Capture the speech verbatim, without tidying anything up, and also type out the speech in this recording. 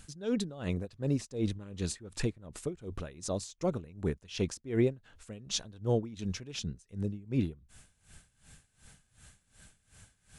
There's no denying that many stage managers who have taken up photoplays are struggling with the Shakespearean, French and Norwegian traditions in the new medium.